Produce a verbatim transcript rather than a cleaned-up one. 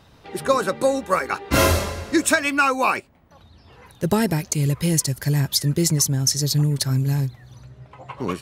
This guy's a ball breaker. You tell him no way. The buyback deal appears to have collapsed and business mouse is at an all-time low. Well,